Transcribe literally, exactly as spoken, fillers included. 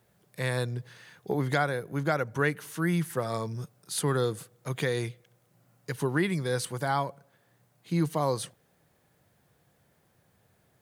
And what we've got to we've got to break free from sort of, okay, if we're reading this without he who follows